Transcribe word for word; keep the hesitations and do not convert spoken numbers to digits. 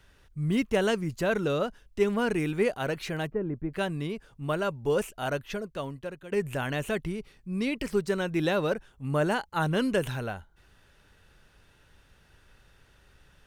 मी त्याला विचारलं तेव्हा रेल्वे आरक्षणाच्या लिपिकांनी मला बस आरक्षण काउंटरकडे जाण्यासाठी नीट सूचना दिल्यावर मला आनंद झाला.